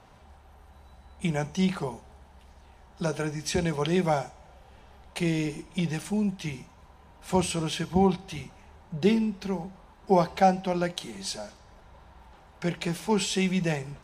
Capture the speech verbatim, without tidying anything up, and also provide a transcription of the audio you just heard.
In antico la tradizione voleva che i defunti fossero sepolti dentro o accanto alla chiesa, perché fosse evidente